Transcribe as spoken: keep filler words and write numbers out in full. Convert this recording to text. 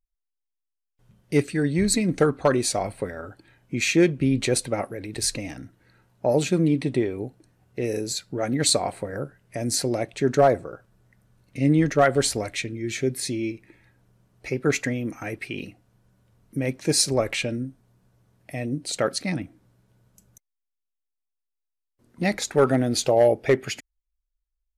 If you're using third-party software, you should be just about ready to scan. All you'll need to do is run your software and select your driver. In your driver selection, you should see Paperstream I P. Make the selection and start scanning. Next, we're going to install Paperstream.